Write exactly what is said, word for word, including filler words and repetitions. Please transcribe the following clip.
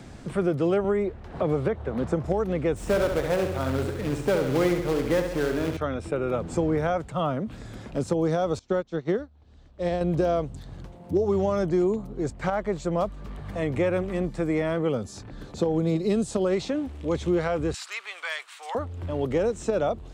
For the delivery of a victim, it's important to get set up ahead of time instead of waiting until he gets here and then trying to set it up. So we have time, and so we have a stretcher here, and um, what we want to do is package them up and get them into the ambulance. So we need insulation, which we have this sleeping bag for, and we'll get it set up.